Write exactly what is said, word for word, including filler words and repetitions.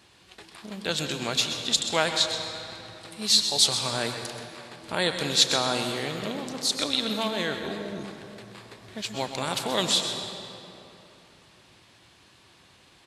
He doesn't do much, he just quacks. He's also high. High up in the sky here. And oh, let's go even higher. Ooh, there's more platforms.